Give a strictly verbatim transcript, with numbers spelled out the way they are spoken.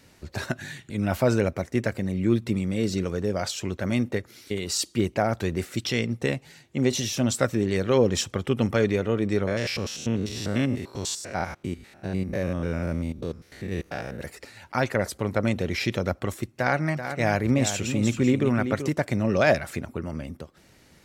in una fase della partita che negli ultimi mesi lo vedeva assolutamente spietato ed efficiente. Invece ci sono stati degli errori, soprattutto un paio di errori di rovescio costati. Alcaraz prontamente è riuscito ad approfittarne e ha rimesso in equilibrio una partita che non lo era fino a quel momento.